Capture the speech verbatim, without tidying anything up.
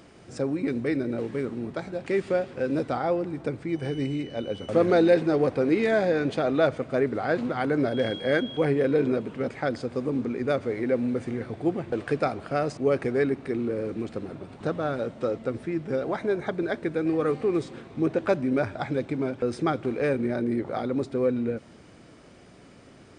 سويا بيننا وبين الأمم المتحدة كيف نتعاون لتنفيذ هذه الأجندة. فما لجنة وطنية إن شاء الله في القريب العاجل أعلنا عليها الآن، وهي لجنة بطبيعة الحال ستضم بالإضافة إلى ممثلي الحكومة القطاع الخاص وكذلك المجتمع المدني تبع التنفيذ. وإحنا نحب نأكد أن تونس متقدمة، إحنا كما سمعتوا الآن يعني على مستوى